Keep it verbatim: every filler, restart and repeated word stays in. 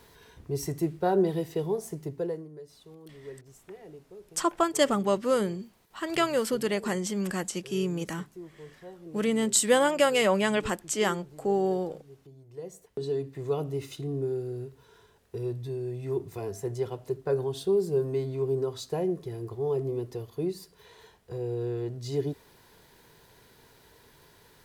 Mais c'était pas mes références, c'était pas l'animation de Walt Disney à l'époque. 첫 번째 방법은 환경 요소들에 관심 가지기입니다. 우리는 주변 환경에 영향을 받지 않고 J'avais pu voir des films de, enfin, ça dira peut-être pas grand-chose, mais Yuri Norstein, qui est un grand animateur russe, euh, Jiri